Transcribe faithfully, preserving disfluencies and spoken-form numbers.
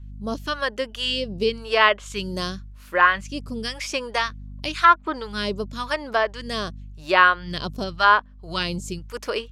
ꯃꯐꯝ ꯑꯗꯨꯒꯤ ꯚꯤꯟꯌꯥꯔꯗꯁꯤꯡꯅ ꯐ꯭ꯔꯥꯟꯁꯀꯤ ꯈꯨꯡꯒꯪꯁꯤꯡꯗ ꯑꯩꯍꯥꯛꯄꯨ ꯅꯨꯡꯉꯥꯏꯕ ꯐꯥꯎꯍꯟꯕ ꯑꯗꯨꯅ ꯌꯥꯝꯅ ꯑꯐꯕ ꯋꯥꯏꯟꯁꯤꯡ ꯄꯨꯊꯣꯛꯏ ꯫